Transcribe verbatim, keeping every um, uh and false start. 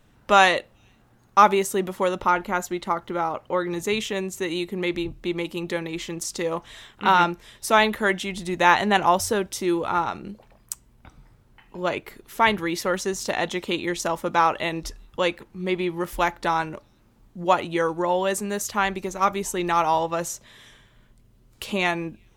But obviously before the podcast, we talked about organizations that you can maybe be making donations to. Mm-hmm. Um, so I encourage you to do that. And then also to, um, like, find resources to educate yourself about and, like, maybe reflect on what your role is in this time. Because obviously not all of us can